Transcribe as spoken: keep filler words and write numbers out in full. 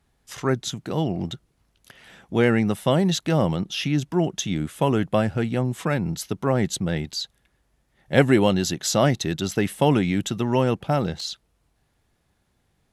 threads of gold. Wearing the finest garments, she is brought to you, followed by her young friends, the bridesmaids. Everyone is excited as they follow you to the royal palace.